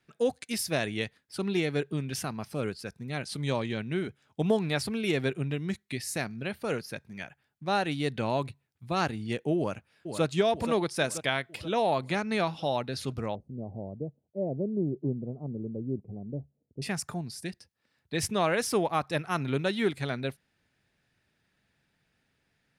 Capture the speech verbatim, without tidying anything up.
och i Sverige som lever under samma förutsättningar som jag gör nu. Och många som lever under mycket sämre förutsättningar. Varje dag, varje år. Så att jag på något sätt ska klaga när jag har det så bra som jag har det. Även nu under en annorlunda julkalender. Det känns konstigt. Det är snarare så att en annorlunda julkalender